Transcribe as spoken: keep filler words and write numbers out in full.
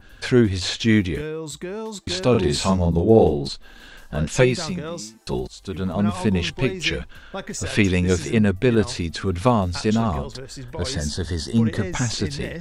through his studio. Girls, girls, girls. Studies hung on the walls, and facing these stood an unfinished picture, a feeling of inability to advance in art, a sense of his incapacity